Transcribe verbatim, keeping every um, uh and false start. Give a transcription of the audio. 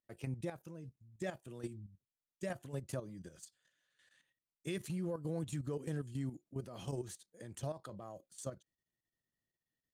I can definitely, definitely, definitely tell you this. If you are going to go interview with a host and talk about such